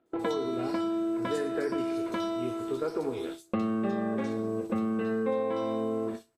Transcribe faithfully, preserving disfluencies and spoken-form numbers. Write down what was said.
ポーズが全体でいくということだと思います。